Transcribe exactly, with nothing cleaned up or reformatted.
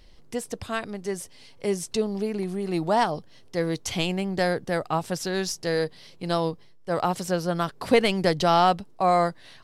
This department is is doing really, really well. They're retaining their, their officers. They're, you know, their officers are not quitting their job or